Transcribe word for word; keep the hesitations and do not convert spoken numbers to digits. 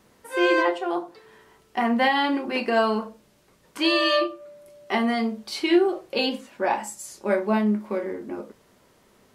C natural, and then we go D, and then two eighth rests, or one quarter note.